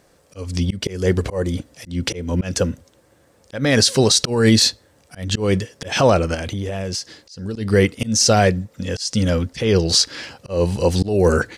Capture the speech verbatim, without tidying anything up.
of the U K Labour Party and U K Momentum. That man is full of stories. I enjoyed the hell out of that. He has some really great inside, you know, tales of, of lore